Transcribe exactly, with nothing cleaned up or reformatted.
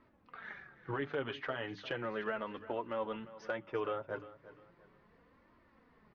Refurbished trains generally ran on the Port Melbourne, St Kilda and